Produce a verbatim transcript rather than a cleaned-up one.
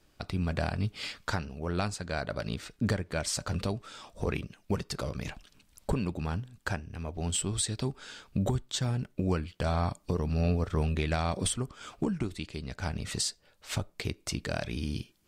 ati madaani kan wallaansa gahaa dhabaniif gargaarsa kan ta'u horiin walitti qabameera. Kun dhugumaan kan nama boonsuus haa ta'u gochaan waldaa Oromoo warra Wangeelaa Oslo waldootii keenya kaaniifis fakkeettii gaarii